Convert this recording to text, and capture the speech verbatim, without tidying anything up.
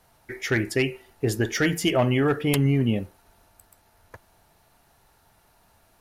Treaty is the Treaty on European Union.